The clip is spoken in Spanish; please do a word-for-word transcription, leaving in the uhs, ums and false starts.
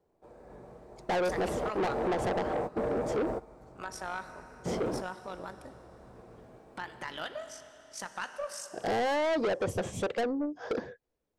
Tal vez más, más, más abajo. ¿Sí? Más abajo. Sí. Más abajo del guante. ¿Pantalones? ¿Zapatos? Ah, ya te estás acercando.